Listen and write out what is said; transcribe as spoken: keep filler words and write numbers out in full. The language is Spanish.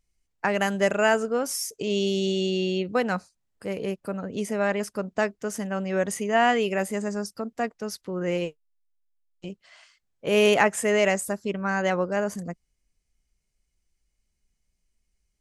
a grandes rasgos y bueno, que, eh, cono- hice varios contactos en la universidad y gracias a esos contactos pude eh, acceder a esta firma de abogados en la